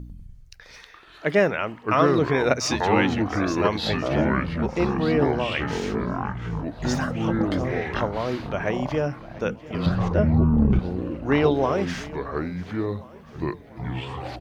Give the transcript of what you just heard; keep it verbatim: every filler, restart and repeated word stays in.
Again, I'm, I'm looking at that situation, Chris, and I'm thinking, well, in real life, is that not the kind of polite behaviour that you're after? Real life? Behaviour that you're after?